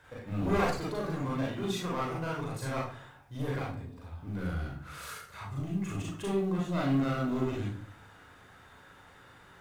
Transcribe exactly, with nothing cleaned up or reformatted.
음. 우리가 아직도 떠드는 거냐 이런 식으로 말을 한다는 것 자체가 이해가 안 됩니다. 네. 다분히 조직적인 것은 아닌가라는 걸